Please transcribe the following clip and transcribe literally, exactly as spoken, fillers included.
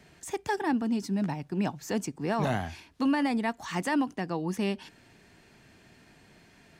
세탁을 한번 해주면 말끔히 없어지고요. 네. 뿐만 아니라 과자 먹다가 옷에